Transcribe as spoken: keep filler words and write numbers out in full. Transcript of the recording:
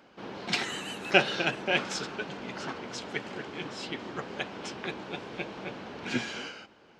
It's an experience, you're right.